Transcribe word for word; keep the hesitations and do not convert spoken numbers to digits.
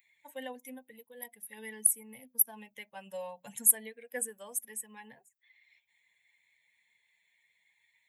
Fue la última película que fui a ver al cine, justamente cuando cuando salió, creo que hace dos, tres semanas.